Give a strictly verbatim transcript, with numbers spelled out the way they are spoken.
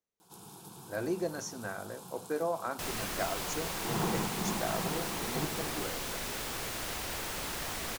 La Lega Nazionale operò anche nel calcio, nel tennis tavolo e nel capoeira.